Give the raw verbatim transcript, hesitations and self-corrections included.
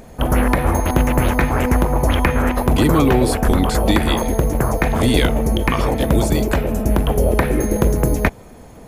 gemallos punkt de. Wir machen die Musik.